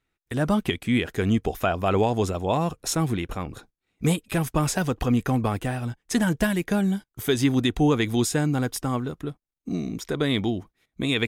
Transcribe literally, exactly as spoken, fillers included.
La Banque Q est reconnue pour faire valoir vos avoirs sans vous les prendre. Mais quand vous pensez à votre premier compte bancaire, tu sais, dans le temps à l'école, là, vous faisiez vos dépôts avec vos scènes dans la petite enveloppe. Hum, c'était bien beau. Mais avec